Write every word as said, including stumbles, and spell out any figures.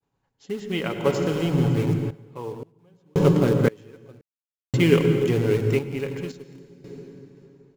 Since we are constantly moving, our movements will apply pressure on the material, generating electricity.